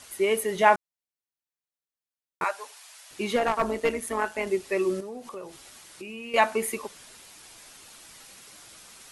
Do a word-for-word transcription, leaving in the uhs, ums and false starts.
Ciências já e geralmente eles são atendidos pelo núcleo e a psicologia